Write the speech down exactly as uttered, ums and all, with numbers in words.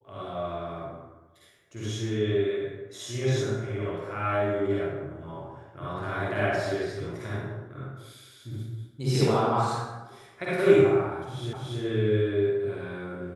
呃，就是十月生的朋友，他有养猫，然后他还带来十月生给我看，嗯。你喜欢吗？还可以吧，就是就是，呃